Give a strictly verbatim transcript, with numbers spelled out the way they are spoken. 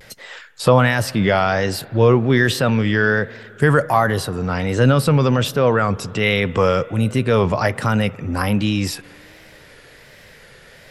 So I want to ask you guys, what were some of your favorite artists of the nineties? I know some of them are still around today, but when you think of iconic nineties